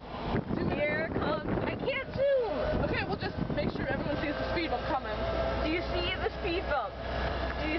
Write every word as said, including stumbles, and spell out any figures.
Here comes. I can't zoom. Okay, we'll just make sure everyone sees the speed bump coming. Do you see the speed bump? Do you